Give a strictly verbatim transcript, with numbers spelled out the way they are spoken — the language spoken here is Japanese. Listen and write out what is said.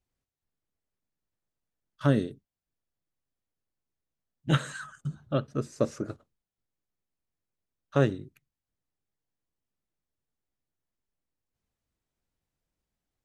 はい。あ、ささすが。はい。